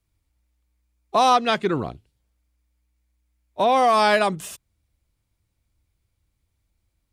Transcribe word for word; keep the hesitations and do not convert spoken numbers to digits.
Oh, I'm not going to run. All right, I'm